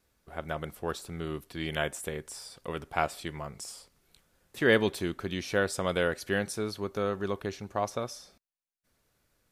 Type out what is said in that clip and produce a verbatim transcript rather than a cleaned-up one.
have now been forced to move to the United States over the past few months. If you're able to, could you share some of their experiences with the relocation process?